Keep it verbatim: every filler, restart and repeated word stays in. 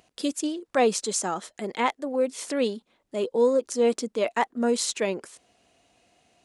Kitty braced herself, and at the word three, they all exerted their utmost strength.